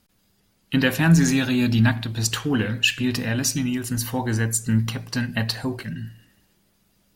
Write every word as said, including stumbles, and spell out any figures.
In der Fernsehserie "Die nackte Pistole" spielte er Leslie Nielsens Vorgesetzten Captain Ed Hocken.